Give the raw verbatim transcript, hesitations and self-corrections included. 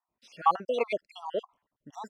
ਸ਼ਾਨਦਾਰ ਵਿਅਕਤੀਆਂ ਨਾਲ